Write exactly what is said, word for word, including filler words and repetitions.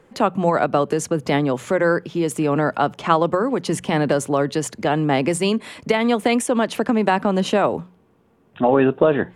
Talk more about this with Daniel Fritter. He is the owner of Caliber, which is Canada's largest gun magazine. Daniel, thanks so much for coming back on the show. Always a pleasure.